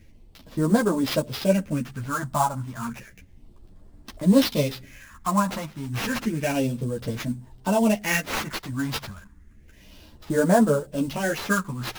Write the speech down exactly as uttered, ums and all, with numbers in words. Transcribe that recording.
If you remember, we set the center point at the very bottom of the object. In this case, I want to take the existing value of the rotation, and I want to add six degrees to it. If you remember, an entire circle is